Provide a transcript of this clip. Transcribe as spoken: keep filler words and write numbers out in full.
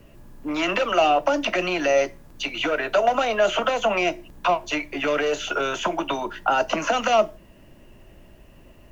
Nindamla Panchganile Yore, Dongoma in a Sudasongi Yore Sungudu, Tinsanta